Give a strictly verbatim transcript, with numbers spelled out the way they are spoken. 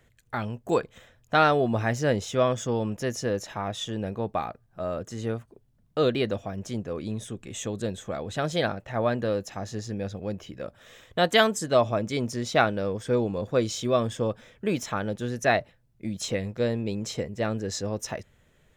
昂贵。当然，我们还是很希望说，我们这次的查施能够把呃这些恶劣的环境的因素给修正出来。我相信啊，台湾的查施是没有什么问题的。那这样子的环境之下呢，所以我们会希望说，绿茶呢就是在雨前跟明前这样子的时候采。